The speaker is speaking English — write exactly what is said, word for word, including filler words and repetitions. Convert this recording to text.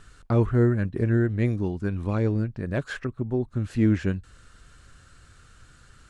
outer and inner mingled in violent, inextricable confusion.